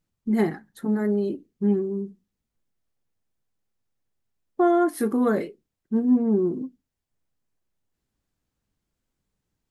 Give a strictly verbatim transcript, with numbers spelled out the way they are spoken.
ね、そんなに、うん。ああ、すごい。うん。